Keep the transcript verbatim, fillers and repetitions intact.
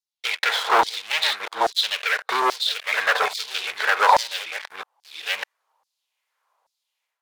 Estos son son atractivos en la región del infrarrojo.